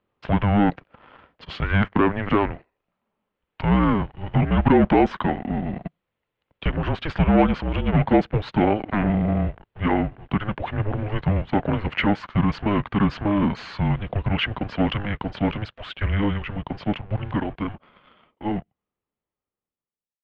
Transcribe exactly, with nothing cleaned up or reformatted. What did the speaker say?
tvůj důvod, co se děje v prvním řádu? To je velmi dobrá otázka. Těch možností sledování je samozřejmě velká spousta. Já tady nepochybně budu mluvit o zákonech zavčas, které jsme, které jsme s několika dalšími kancelářemi, kancelářemi spustili a jehož můj kancelář odborným garantem.